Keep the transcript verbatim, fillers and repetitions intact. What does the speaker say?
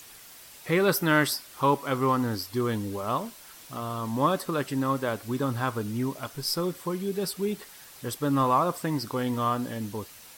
Hey listeners, hope everyone is doing well. Um, wanted to let you know that we don't have a new episode for you this week. There's been a lot of things going on in both